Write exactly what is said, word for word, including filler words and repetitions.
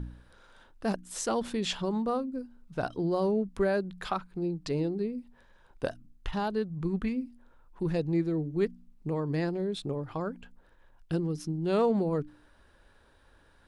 That selfish humbug, that low-bred cockney dandy, that padded booby who had neither wit nor manners nor heart, and was no more